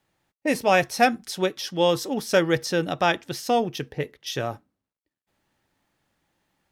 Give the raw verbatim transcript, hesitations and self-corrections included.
Here's my attempt, which was also written about the soldier picture.